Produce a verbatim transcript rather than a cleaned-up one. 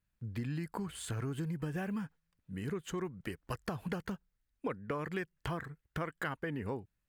दिल्लीको सरोजनी बजारमा मेरो छोरो बेपत्ता हुँदा त म डरले थरथर कापेँ नि हौ।